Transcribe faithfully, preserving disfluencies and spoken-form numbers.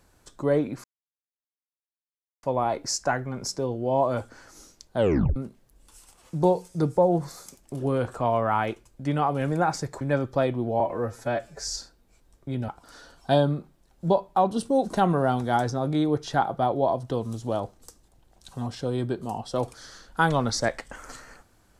It's great for like stagnant still water. Um, but they both work alright. Do you know what I mean? I mean, that's if we've never played with water effects, you know. Um, but I'll just move the camera around, guys, and I'll give you a chat about what I've done as well. And I'll show you a bit more. So, hang on a sec.